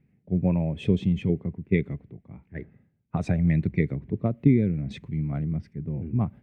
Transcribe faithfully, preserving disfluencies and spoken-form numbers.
今後の昇進昇格計画とか、はい、アサインメント計画とかっていうような仕組みもありますけど、うん、まあ